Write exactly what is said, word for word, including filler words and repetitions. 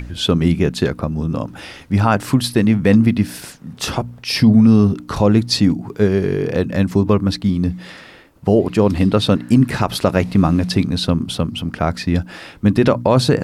som ikke er til at komme udenom. Vi har et fuldstændig vanvittigt top-tunet kollektiv øh, af, af en fodboldmaskine, hvor Jordan Henderson indkapsler rigtig mange af tingene, som, som, som Clark siger. Men det, der også